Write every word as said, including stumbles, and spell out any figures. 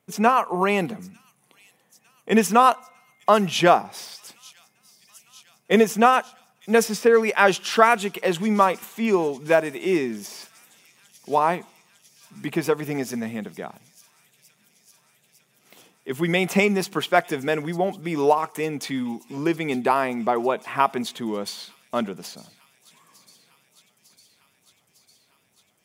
It's not random. And it's not unjust. And it's not necessarily as tragic as we might feel that it is. Why? Because everything is in the hand of God. If we maintain this perspective, men, we won't be locked into living and dying by what happens to us under the sun.